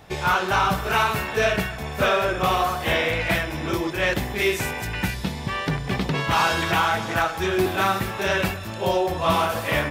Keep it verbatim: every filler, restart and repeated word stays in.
I alla fronter, för vad är en lodrätt pist? Alla gratulanter och var en